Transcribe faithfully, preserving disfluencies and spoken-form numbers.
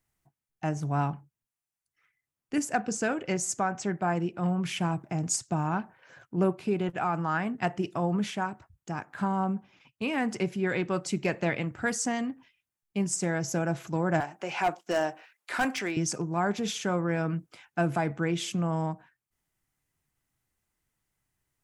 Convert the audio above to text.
as well. This episode is sponsored by the Om Shop and Spa, located online at the om shop dot com. And if you're able to get there in person in Sarasota, Florida, they have the country's largest showroom of vibrational